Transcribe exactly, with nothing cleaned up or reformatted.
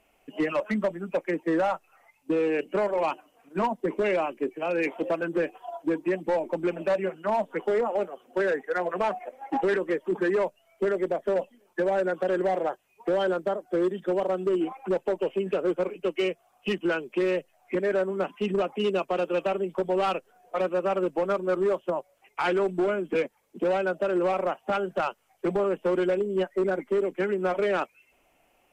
Si en los cinco minutos que se da de prórroga no se juega, que se da de, justamente del tiempo complementario, no se juega, bueno, se puede adicionar uno más, y fue lo que sucedió, fue lo que pasó. Se va a adelantar el Barra, se va a adelantar Federico Barrandelli, los pocos hinchas de Cerrito que chiflan, que generan una silbatina para tratar de incomodar, para tratar de poner nervioso al ombuense. Se va a adelantar el Barra, salta, se mueve sobre la línea el arquero Kevin Larrea,